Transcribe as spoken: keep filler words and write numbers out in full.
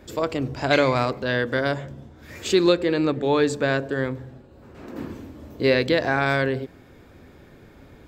It's fucking pedo out there, bruh. She looking in the boys' bathroom. Yeah, get out of here.